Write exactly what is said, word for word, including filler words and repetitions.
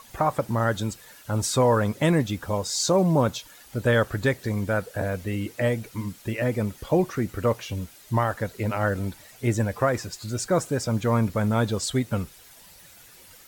profit margins and soaring energy costs so much that they are predicting that uh, the egg the egg and poultry production market in Ireland is in a crisis. To discuss this, I'm joined by Nigel Sweetman.